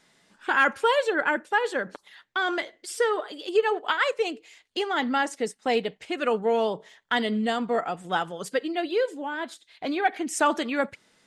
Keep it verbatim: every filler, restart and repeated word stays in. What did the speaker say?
Our pleasure, our pleasure. Um, so, you know, I think Elon Musk has played a pivotal role on a number of levels. But, you know, you've watched, and you're a consultant, you're a